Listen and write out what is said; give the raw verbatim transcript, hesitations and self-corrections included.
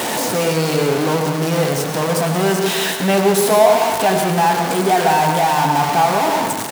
de los líderes y todo eso. Entonces me gustó que al final ella la haya matado